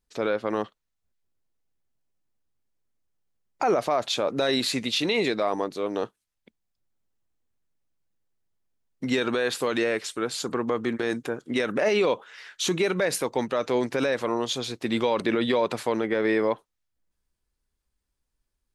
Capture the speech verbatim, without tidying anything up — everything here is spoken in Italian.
telefono. Alla faccia, dai siti cinesi o da Amazon? Gearbest o AliExpress, probabilmente. Gearbest. Eh, io su Gearbest ho comprato un telefono, non so se ti ricordi, lo Yotaphone che avevo.